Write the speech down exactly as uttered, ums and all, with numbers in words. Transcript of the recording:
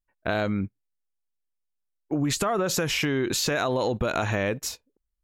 Um, we started this issue set a little bit ahead.